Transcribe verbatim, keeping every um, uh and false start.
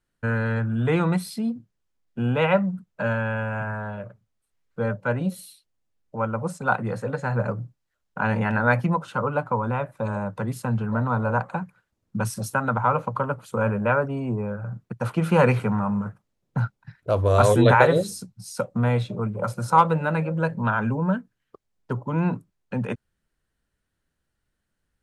آه ليو ميسي لعب آه في باريس، ولا بص لا دي أسئلة سهلة أوي. أنا يعني أنا أكيد ما كنتش هقول لك هو لعب في باريس سان جيرمان ولا لأ. بس استنى بحاول أفكر لك في سؤال اللعبة دي. آه التفكير فيها رخم عامة. طب أصل اقول أنت لك عارف انا. س... س... ماشي قول لي، أصل صعب إن أنا أجيب لك معلومة تكون أنت